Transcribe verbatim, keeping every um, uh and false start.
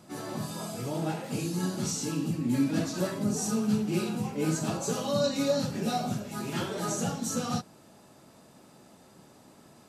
You're my aim machine, you got trouble singing. It's hard to hold your club, you're some sort.